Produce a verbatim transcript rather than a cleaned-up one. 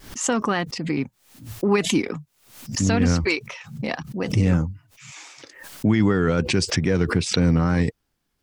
So glad to be with you, so yeah. to speak. Yeah, with you. Yeah. We were uh, just together, Krista and I,